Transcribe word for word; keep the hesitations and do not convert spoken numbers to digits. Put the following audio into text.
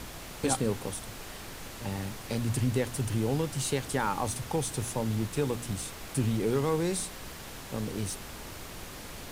personeelkosten. Uh, en die driehonderddertig driehonderd die zegt, ja, als de kosten van utilities drie euro is, dan is